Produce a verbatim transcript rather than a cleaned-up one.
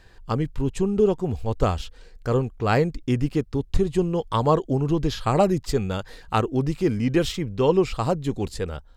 আমি প্রচণ্ডরকম হতাশ কারণ ক্লায়েন্ট এদিকে তথ্যের জন্য আমার অনুরোধে সাড়া দিচ্ছেন না আর ওদিকে লিডারশিপ দলও সাহায্য করছে না।